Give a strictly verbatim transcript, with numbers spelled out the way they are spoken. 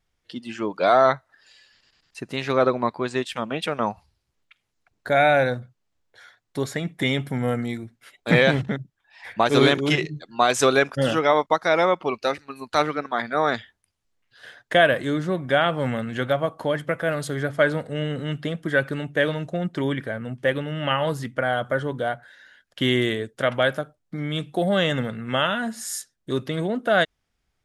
aqui de jogar. Você tem jogado alguma coisa aí ultimamente ou não? Cara, tô sem tempo, meu amigo. É, mas eu lembro Ho- que, Hoje, mas eu lembro que tu ah, jogava pra caramba, pô. Não tá, não tá jogando mais não, é? cara, eu jogava, mano, jogava C O D pra caramba, só que já faz um, um, um tempo já que eu não pego num controle, cara, não pego num mouse pra, pra jogar, porque o trabalho tá me corroendo, mano, mas eu tenho vontade.